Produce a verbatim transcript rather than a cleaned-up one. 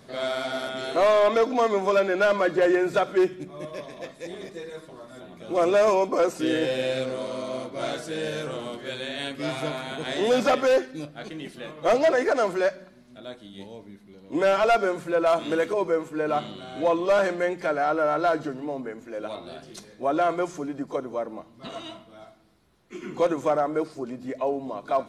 Non, mais comment me voilà nena magia yenzape? Voilà on passe. Yenzape? Akini fleur. Angana ikana fleur. Ala ki. Mais ala ben fleur là, mais le ka ben fleur là. Wallahi men kala ala ala jonimo ben fleur là. Wallahi me folie du Côte d'Ivoire ma. Côte d'Ivoire me folie di awma ka